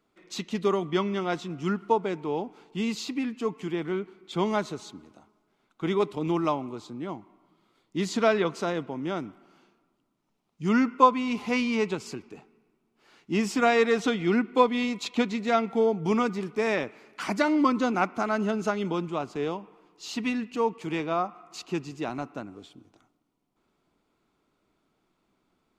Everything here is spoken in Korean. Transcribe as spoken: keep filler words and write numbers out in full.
지키도록 명령하신 율법에도 이 십일조 규례를 정하셨습니다. 그리고 더 놀라운 것은요, 이스라엘 역사에 보면 율법이 해이해졌을 때, 이스라엘에서 율법이 지켜지지 않고 무너질 때 가장 먼저 나타난 현상이 뭔지 아세요? 십일조 규례가 지켜지지 않았다는 것입니다.